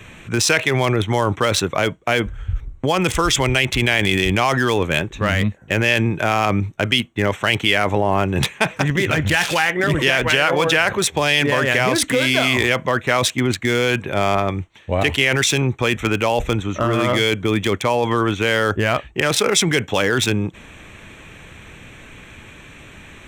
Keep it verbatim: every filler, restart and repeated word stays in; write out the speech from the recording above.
The second one was more impressive. I, I won the first one, nineteen ninety, the inaugural event. Right. And then um, I beat, you know, Frankie Avalon. And you beat like Jack Wagner? Yeah, Jack, Jack well, Jack was playing. Yeah, Bartkowski. Yeah. Yep, Bartkowski was good. Um, wow. Dick Anderson played for the Dolphins, was really uh-huh. good. Billy Joe Tolliver was there. Yeah. You know, so there's some good players. And